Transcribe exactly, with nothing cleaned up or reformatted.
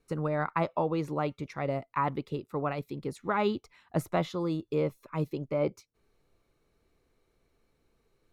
and where I always like to try to advocate for what I think is right, especially if I think that